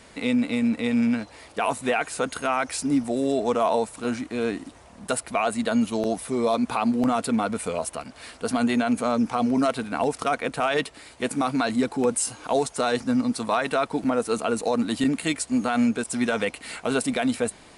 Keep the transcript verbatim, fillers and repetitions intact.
in, in, in, ja, auf Werksvertragsniveau oder auf Regie, äh, das quasi dann so für ein paar Monate mal beförstern. Dass man denen dann für ein paar Monate den Auftrag erteilt, jetzt mach mal hier kurz auszeichnen und so weiter, guck mal, dass du das alles ordentlich hinkriegst und dann bist du wieder weg. Also dass die gar nicht fest